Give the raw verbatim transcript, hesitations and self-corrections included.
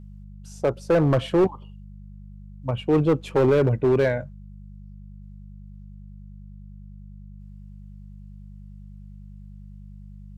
सबसे मशहूर मशहूर जो छोले भटूरे हैं।